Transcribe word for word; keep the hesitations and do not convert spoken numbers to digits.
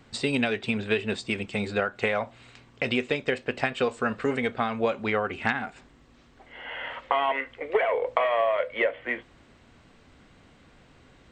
seeing another team's vision of Stephen King's Dark Tale? And do you think there's potential for improving upon what we already have? Um, well, uh, yes, these